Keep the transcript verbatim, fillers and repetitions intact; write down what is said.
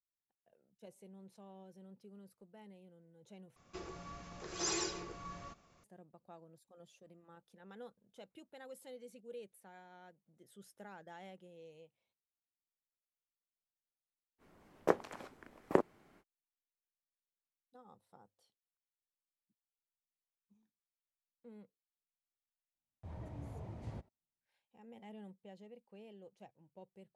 Uhm, ceh se non so se non ti conosco bene io non ceh in uff 'sta roba qua con lo sconosciuto in macchina, ma no ceh più pe' 'na questione di sicurezza d su strada eh, che No, nfatti. Mh. Sì, sì. E a me l'aereo non piace per quello, ceh un po' per